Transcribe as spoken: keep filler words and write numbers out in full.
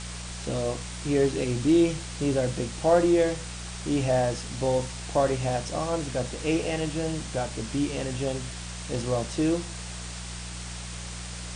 So here's A B. He's our big partier. He has both party hats on. He's got the A antigen, got the B antigen as well too.